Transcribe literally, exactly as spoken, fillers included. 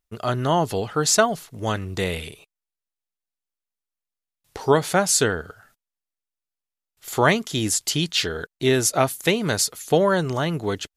a novel herself one day. Professor. Frankie's teacher is a famous foreign language